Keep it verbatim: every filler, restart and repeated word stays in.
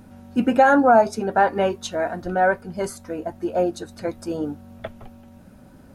He began writing about nature and American history at the age of thirteen.